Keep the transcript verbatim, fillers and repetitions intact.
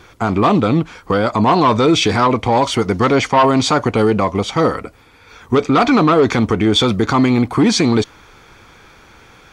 and London, where, among others, she held talks with the British Foreign Secretary Douglas Hurd. With Latin American producers becoming increasingly